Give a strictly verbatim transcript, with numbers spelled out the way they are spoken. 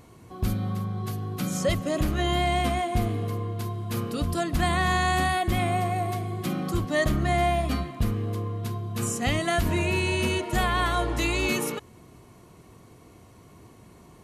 Sei per me tutto il bene, tu per me sei la vita.